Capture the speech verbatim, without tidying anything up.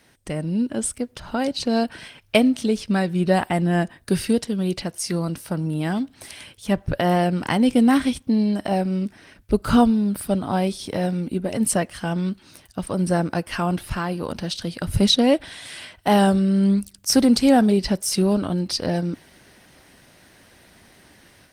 denn es gibt heute endlich mal wieder eine geführte Meditation von mir. Ich habe ähm, einige Nachrichten ähm, bekommen von euch ähm, über Instagram auf unserem Account fayo-official ähm, zu dem Thema Meditation und ähm,